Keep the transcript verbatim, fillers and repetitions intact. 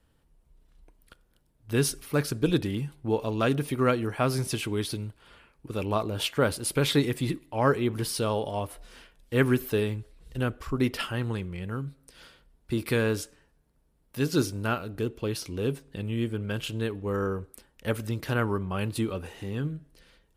This flexibility will allow you to figure out your housing situation with a lot less stress, especially if you are able to sell off everything in a pretty timely manner, because this is not a good place to live. And you even mentioned it where everything kind of reminds you of him.